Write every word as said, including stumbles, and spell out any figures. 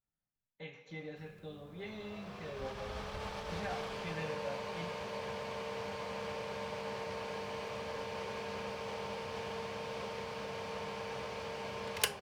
Él quiere hacer todo bien, que de verdad, o sea, que de verdad, él-